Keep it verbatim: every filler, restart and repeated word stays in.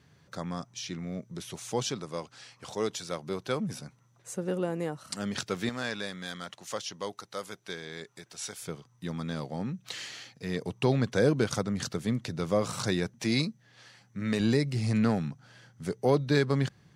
כמה שילמו בסופו של דבר, יכול להיות שזה הרבה יותר מזה. סביר להניח. המכתבים האלה מה, מהתקופה שבה הוא כתב את, את הספר יומני הרום, אותו הוא מתאר באחד המכתבים כדבר חייתי, מלא גהנום, ועוד במכתבים,